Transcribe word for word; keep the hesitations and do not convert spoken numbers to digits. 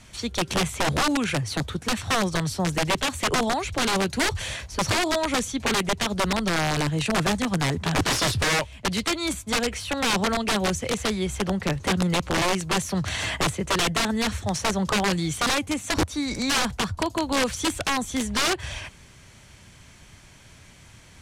Est classé rouge sur toute la France dans le sens des départs. C'est orange pour les retours. Ce sera orange aussi pour les départs demain dans la région Auvergne-Rhône-Alpes. Du tennis, direction Roland-Garros. Et ça y est, c'est donc terminé pour Loïs Boisson. C'était la dernière Française encore en lice. Elle a été sortie hier par Coco Gauff six un, six deux.